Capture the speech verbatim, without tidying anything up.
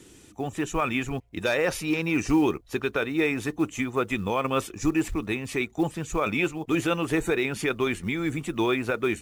Consensualismo e da S N Jur, Secretaria Executiva de Normas, Jurisprudência e Consensualismo, dos anos referência dois mil e vinte e dois a dois mil e vinte e três.